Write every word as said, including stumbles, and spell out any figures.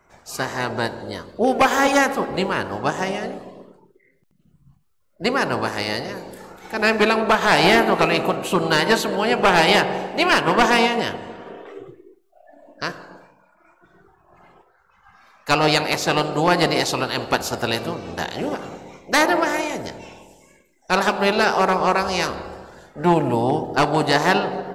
sahabatnya. Oh bahaya tuh. Di mana bahayanya? Di mana bahayanya? Karena yang bilang bahaya tuh kalau ikut sunnah aja semuanya bahaya. Di mana bahayanya? Hah? Kalau yang eselon dua jadi eselon empat setelah itu enggak juga. Enggak ada bahayanya. Alhamdulillah orang-orang yang dulu Abu Jahal